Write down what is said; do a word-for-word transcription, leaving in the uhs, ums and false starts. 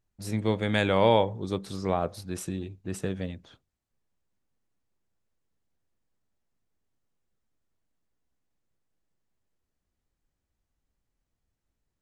desenvolver melhor os outros lados desse, desse evento.